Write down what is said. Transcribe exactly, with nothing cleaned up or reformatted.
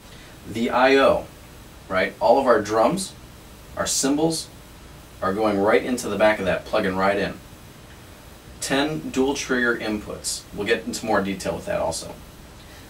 The I O, right? All of our drums, our cymbals, are going right into the back of that, plugging right in. ten dual trigger inputs. We'll get into more detail with that also.